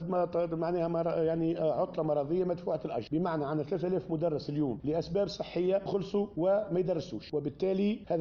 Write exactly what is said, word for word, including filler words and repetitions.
معناها يعني عطله مرضيه مدفوعه الاجر، بمعنى عندنا ثلاثة آلاف مدرس اليوم لاسباب صحيه خلصوا وما يدرسوش، وبالتالي هذا